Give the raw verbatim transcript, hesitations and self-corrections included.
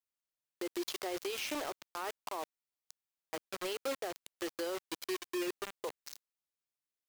The digitization of hard copies has enabled us to preserve deteriorating books.